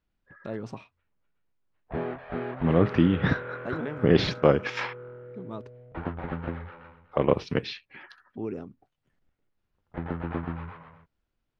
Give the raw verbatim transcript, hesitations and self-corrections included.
ايوه صح. ما انا قلت ايه. ايوه ايوه، انا ماشي طيب. جمعت. خلاص ماشي. قول يا عم.